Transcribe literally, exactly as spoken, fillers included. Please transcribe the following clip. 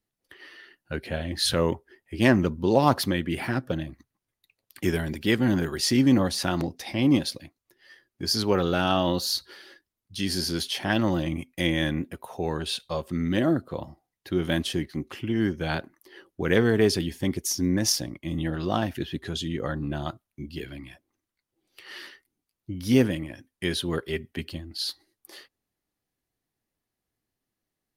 Okay, so again, the blocks may be happening either in the giving or the receiving or simultaneously. This is what allows Jesus's channeling in A Course of Miracle to eventually conclude that whatever it is that you think it's missing in your life is because you are not giving it. Giving it is where it begins.